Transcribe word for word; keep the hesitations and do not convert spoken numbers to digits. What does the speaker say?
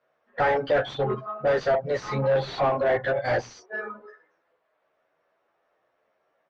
Time Capsule by Japanese singer-songwriter S.